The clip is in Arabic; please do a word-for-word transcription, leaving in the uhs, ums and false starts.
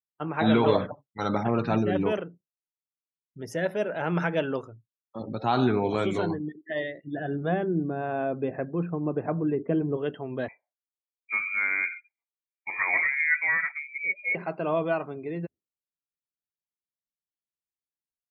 اهم حاجه اللغه. اللغة، أنا باحاول أتعلّم اللغة. مسافر مسافر اهم حاجه اللغه. آه، باتعلّم والله وخصوصا اللغة. ان ال- الالمان ما بيحبوش، هم بيحبوا اللي يتكلم لغتهم بس. حتى لو هو بيعرف انجليزي